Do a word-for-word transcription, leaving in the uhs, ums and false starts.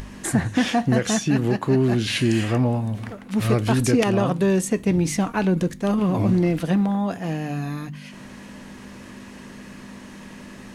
Merci beaucoup, je suis vraiment Vous ravi faites partie alors de cette émission Allô Docteur, mmh. on est vraiment... Euh,